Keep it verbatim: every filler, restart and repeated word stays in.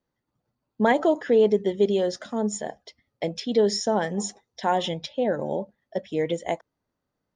Michael created the video's concept, and Tito's sons, Taj and Terrell, appeared as extras.